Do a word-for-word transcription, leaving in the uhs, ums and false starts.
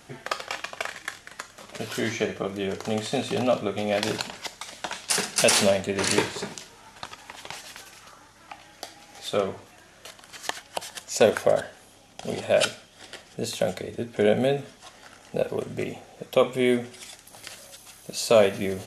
the true shape of the opening, since you're not looking at it at ninety degrees. So, so far we have this truncated pyramid. That would be the top view, the side view